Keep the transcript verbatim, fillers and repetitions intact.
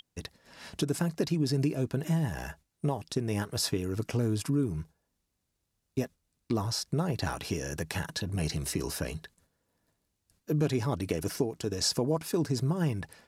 to the fact that he was in the open air, not in the atmosphere of a closed room. Yet last night out here the cat had made him feel faint. But he hardly gave a thought to this, for what filled his mind